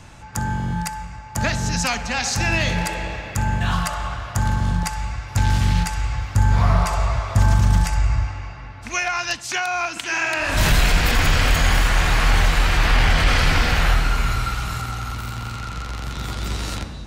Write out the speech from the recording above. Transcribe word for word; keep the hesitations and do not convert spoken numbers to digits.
This is our destiny! No! We are the chosen!